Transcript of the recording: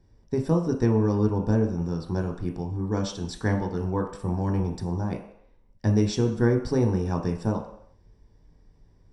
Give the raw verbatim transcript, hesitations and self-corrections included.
They felt that they were a little better than those meadow people who rushed and scrambled and worked from morning until night, and they showed very plainly how they felt.